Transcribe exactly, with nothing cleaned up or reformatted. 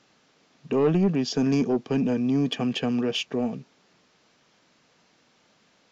Dolly recently opened a new Cham Cham restaurant.